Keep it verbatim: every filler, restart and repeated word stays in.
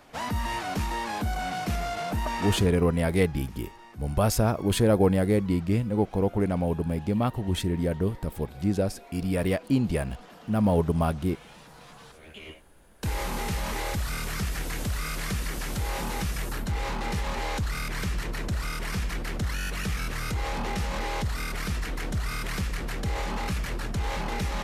Gucererwo ni agendi ingi. Mombasa guceragwo ni agendi ingi ni gukorwo kuri na maundu maingi ma kuguciriria andu ta Fort Jesus, iria ria Indian na maundu mangi.